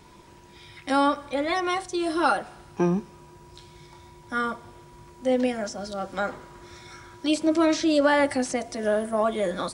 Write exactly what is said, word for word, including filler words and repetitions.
Ja, jag lär mig efter gehör. Mm. Ja, det menas alltså att man lyssnar på en skiva eller kassett eller radio eller något.